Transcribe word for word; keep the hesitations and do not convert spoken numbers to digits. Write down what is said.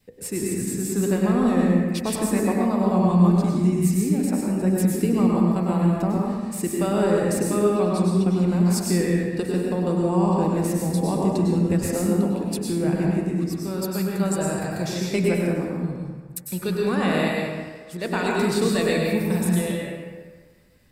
C'est vraiment, euh, je pense que c'est important d'avoir un moment qui est dédié à certaines activités, mais en même temps, c'est pas, euh, c'est pas rendu au premier mars que tu as fait ton devoir, euh, merci, bonsoir, tu es une bonne personne, donc tu peux arrêter des c'est pas, c'est pas une cause à, à cocher. Exactement. Écoute, moi, euh, je voulais parler de quelque chose avec vous parce que